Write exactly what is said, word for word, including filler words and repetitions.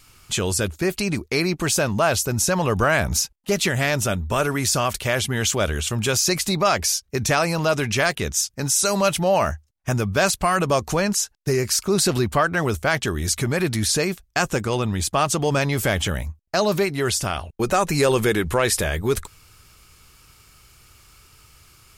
at fifty to eighty percent less than similar brands. Get your hands on buttery soft cashmere sweaters from just sixty bucks, Italian leather jackets, and so much more. And the best part about Quince, they exclusively partner with factories committed to safe, ethical, and responsible manufacturing. Elevate your style without the elevated price tag with